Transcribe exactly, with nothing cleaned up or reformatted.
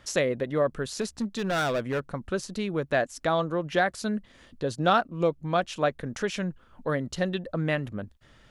say that your persistent denial of your complicity with that scoundrel Jackson does not look much like contrition or intended amendment.